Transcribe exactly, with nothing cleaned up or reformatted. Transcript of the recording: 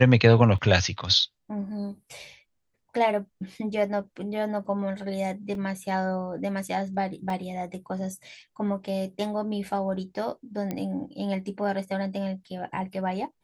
Yo me quedo con los clásicos. Ujú. Claro, yo no, yo no como en realidad demasiado, demasiadas vari- variedad de cosas, como que tengo mi favorito donde, en, en el tipo de restaurante en el que, al que vaya.